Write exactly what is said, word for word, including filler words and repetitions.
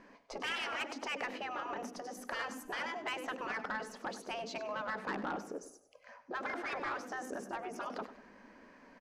Today, I'd like to take a few moments to discuss non-invasive markers for staging liver fibrosis. Liver fibrosis is the result of